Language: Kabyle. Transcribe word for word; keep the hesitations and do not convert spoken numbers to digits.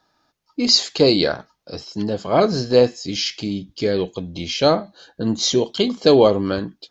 Isefka-a ad t-naf ɣer sdat ticki yekker uqeddic-a n tsuqilt tawurmant.